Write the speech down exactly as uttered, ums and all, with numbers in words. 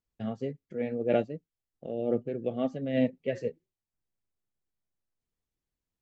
यहाँ से ट्रेन वगैरह से, और फिर वहाँ से मैं कैसे।